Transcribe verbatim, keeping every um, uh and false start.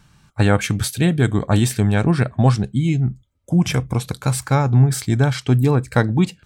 а я вообще быстрее бегаю, а если у меня оружие, можно и куча, просто каскад мыслей, да, что делать, как быть.